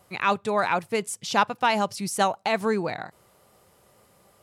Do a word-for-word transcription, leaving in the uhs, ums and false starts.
outdoor outfits, Shopify helps you sell everywhere.